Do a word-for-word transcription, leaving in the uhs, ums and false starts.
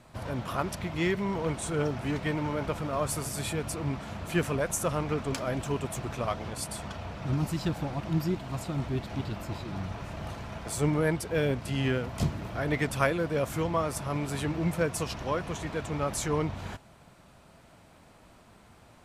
einen Brand gegeben und äh, wir gehen im Moment davon aus, dass es sich jetzt um vier Verletzte handelt und ein Toter zu beklagen ist. Wenn man sich hier vor Ort umsieht, was für ein Bild bietet sich Ihnen? Also im Moment, äh, die, einige Teile der Firma haben sich im Umfeld zerstreut durch die Detonation.